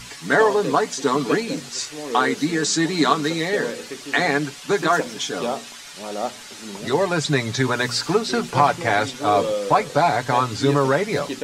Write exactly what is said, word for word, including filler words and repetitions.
Marilyn Lightstone reads, Idea City on the Air, and The Garden Show. You're listening to an exclusive podcast of Fight Back on Zoomer Radio.